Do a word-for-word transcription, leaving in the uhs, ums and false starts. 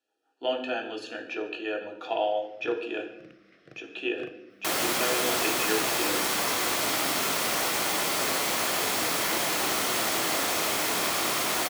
Longtime listener Jokia McCall, Jokia, Jokia, Jokia,